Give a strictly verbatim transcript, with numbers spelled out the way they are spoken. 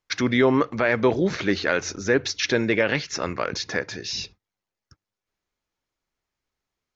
Studium war er beruflich als selbstständiger Rechtsanwalt tätig.